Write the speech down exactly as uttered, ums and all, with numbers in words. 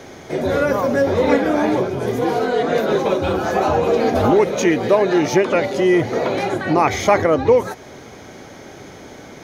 Multidão de gente aqui na chácara do